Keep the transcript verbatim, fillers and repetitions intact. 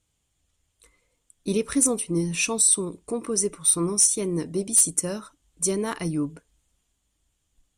Il y présente une chanson composée pour son ancienne baby-sitter, Diana Ayoub.